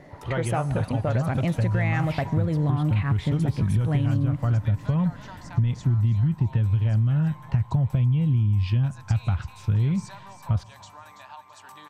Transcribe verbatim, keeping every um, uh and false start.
herself posting photos on Instagram with like really long captions like explaining. Mais au début, tu étais vraiment, t'accompagnais les gens à partir parce que